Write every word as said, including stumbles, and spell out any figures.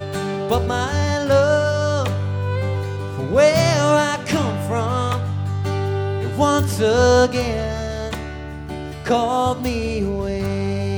But my love, from where I come from, it once again called me away.